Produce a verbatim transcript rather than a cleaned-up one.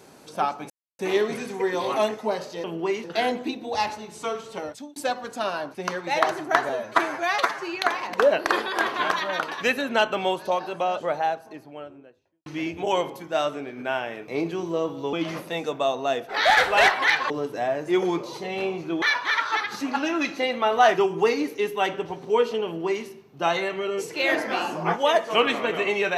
topic. Harry's is real, unquestioned, and people actually searched her two separate times to Harry's. That is impressive. Congrats to your ass. Yeah. This is not the most talked about. Perhaps it's one of them that should be. More of two thousand nine. Angel Love, the way you think about life. Like, ass, it will change the way. She literally changed my life. The waist is like the proportion of waist diameter. Scares me. What? No disrespect to any other